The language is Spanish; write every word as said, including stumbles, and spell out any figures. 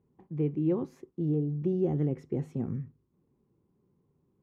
de Dios y el día de la expiación.